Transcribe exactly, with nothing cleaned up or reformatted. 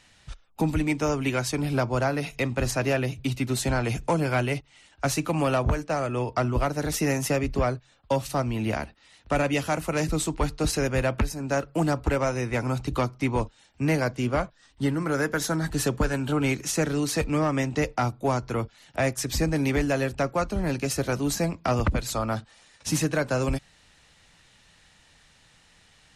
cumplimiento de obligaciones laborales, empresariales, institucionales o legales, así como la vuelta al lugar de residencia habitual o familiar. Para viajar fuera de estos supuestos se deberá presentar una prueba de diagnóstico activo negativa y el número de personas que se pueden reunir se reduce nuevamente a cuatro, a excepción del nivel de alerta cuatro en el que se reducen a dos personas. Si se trata de un